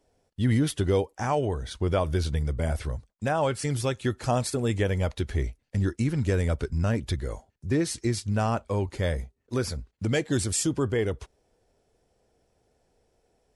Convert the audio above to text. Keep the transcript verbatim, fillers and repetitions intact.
You used to go hours without visiting the bathroom. Now it seems like you're constantly getting up to pee, and you're even getting up at night to go. This is not okay. Listen, the makers of Super Beta